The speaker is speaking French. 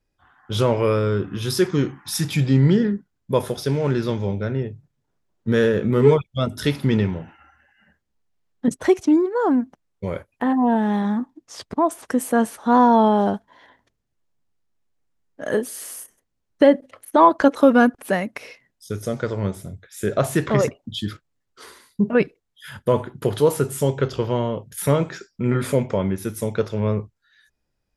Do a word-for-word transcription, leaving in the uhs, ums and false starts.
Genre, euh, je sais que si tu dis mille, bah forcément, les hommes vont gagner. Mais, mais moi, je veux un strict minimum. Un strict minimum. Ouais. Euh, je pense que ça sera euh, sept cent quatre-vingt-cinq. Sept cent quatre-vingt-cinq. C'est assez précis Oui, le chiffre. oui. Donc, pour toi, sept cent quatre-vingt-cinq ne le font pas, mais sept cent quatre-vingts.